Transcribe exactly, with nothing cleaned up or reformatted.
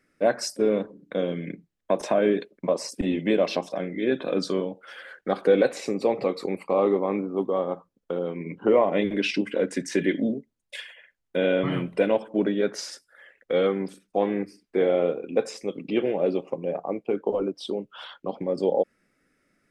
stärkste ähm, Partei, was die Wählerschaft angeht. Also nach der letzten Sonntagsumfrage waren sie sogar ähm, höher eingestuft als die C D U. Ah ja. Ähm, dennoch wurde jetzt ähm, von der letzten Regierung, also von der Ampelkoalition, nochmal so